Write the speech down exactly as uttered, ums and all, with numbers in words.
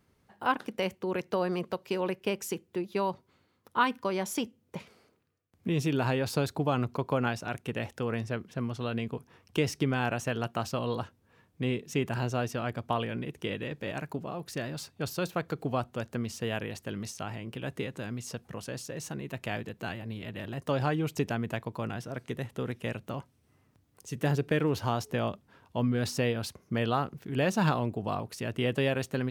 Arkkitehtuuritoimintokin oli keksitty jo aikoja sitten. Niin sillähän, jos olisi kuvannut kokonaisarkkitehtuurin se, semmoisella niin kuin keskimääräisellä tasolla, niin siitähän saisi jo aika paljon niitä G D P R-kuvauksia, jos, jos olisi vaikka kuvattu, että missä järjestelmissä on henkilötietoja, missä prosesseissa niitä käytetään ja niin edelleen. Toihan on just sitä, mitä kokonaisarkkitehtuuri kertoo. Sittenhän se perushaaste on, on myös se, jos meillä on, yleensähän on kuvauksia. Tietojärjestelmissä